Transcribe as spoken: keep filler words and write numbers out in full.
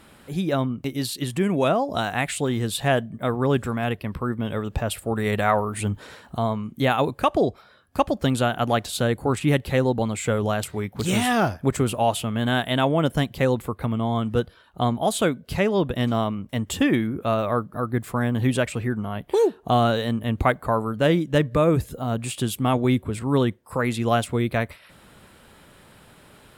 He um is is doing well. Uh, actually, has had a really dramatic improvement over the past forty-eight hours, and um yeah, a couple couple things I, I'd like to say. Of course, you had Caleb on the show last week, which yeah. was which was awesome, and I and I want to thank Caleb for coming on. But um also Caleb and um and two uh, our our good friend who's actually here tonight, Woo! uh and and Pipe Carver. They they both uh, just as my week was really crazy last week. I.